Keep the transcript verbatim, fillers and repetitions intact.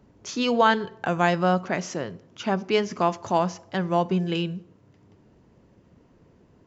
T one Arrival Crescent Champions Golf Course and Robin Lane